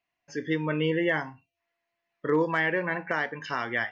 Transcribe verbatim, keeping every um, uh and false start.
สือพิมพ์วันนี้หรือยังรู้ไหมเรื่องนั้นกลายเป็นข่าวใหญ่